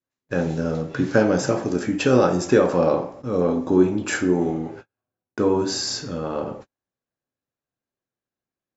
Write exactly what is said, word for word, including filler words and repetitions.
and uh, prepare myself for the future lah, instead of uh, uh, going through those uh,